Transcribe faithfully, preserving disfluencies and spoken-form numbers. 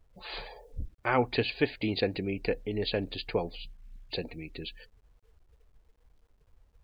outer's fifteen centimeter, inner centre's twelve centimeters.